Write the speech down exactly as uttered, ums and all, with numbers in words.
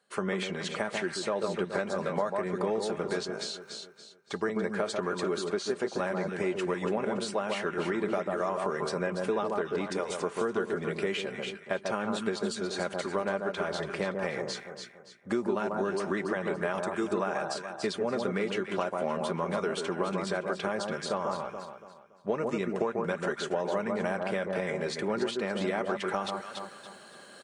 Information is captured seldom depends on the marketing goals of a business. To bring the customer to a specific landing page where you want him slash her to read about your offerings and then fill out their details for further communication, at times businesses have to run advertising campaigns. Google AdWords, rebranded now to Google Ads, is one of the major platforms among others to run these advertisements on. One of the important metrics while running an ad campaign is to understand the average cost